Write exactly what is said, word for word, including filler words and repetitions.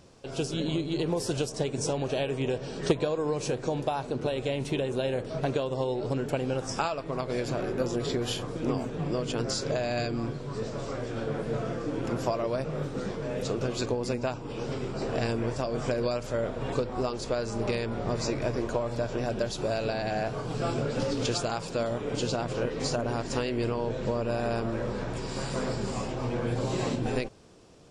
Just you, you, it must have just taken so much out of you to, to go to Russia, come back and play a game two days later and go the whole one hundred twenty minutes. Ah, look, we're not going to use that. That was an excuse. No, no chance. Um, and fought our way. Sometimes it goes like that. Um, we thought we played well for good long spells in the game. Obviously, I think Cork definitely had their spell uh, just after, just after the start of half time, you know. But um, I think.